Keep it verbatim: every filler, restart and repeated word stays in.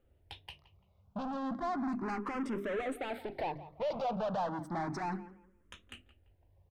Benin Republic na country for West Africa wey get border with Niger.